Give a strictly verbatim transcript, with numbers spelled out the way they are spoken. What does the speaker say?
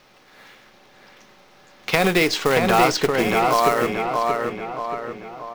Candidates for endoscopy are